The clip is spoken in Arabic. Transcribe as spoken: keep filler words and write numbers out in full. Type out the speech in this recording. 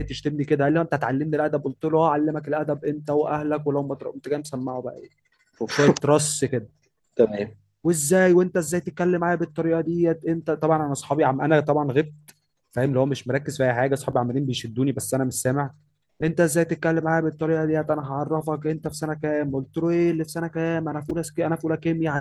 تشتمني كده؟ قال لي انت تعلمني الادب. قلت له اه اعلمك الادب انت واهلك، ولو ما تر- قمت جاي مسمعه بقى ايه شويه رص كده. تمام. وازاي وانت ازاي تتكلم معايا بالطريقه ديت؟ انت طبعا انا اصحابي عم انا طبعا غبت، فاهم اللي هو مش مركز في اي حاجه، اصحابي عمالين بيشدوني بس انا مش سامع. انت ازاي تتكلم معايا بالطريقه ديت؟ انا هعرفك انت في سنه كام. قلت له ايه اللي في سنه كام؟ انا في اولى سك... انا في اولى كيمياء.